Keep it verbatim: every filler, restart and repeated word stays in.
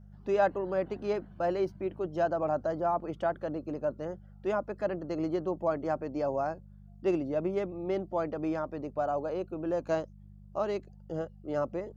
तो ये ऑटोमेटिक ये पहले स्पीड को ज़्यादा बढ़ाता है, जो आप स्टार्ट करने के लिए करते हैं। तो यहाँ पे करंट देख लीजिए, दो पॉइंट यहाँ पे दिया हुआ है, देख लीजिए। अभी ये मेन पॉइंट अभी यहाँ पे दिख पा रहा होगा, एक ब्लैक है और एक यहाँ पे